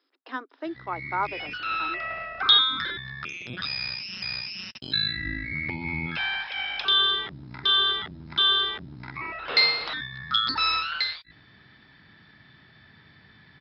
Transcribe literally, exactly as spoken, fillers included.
Can't think why Father doesn't come.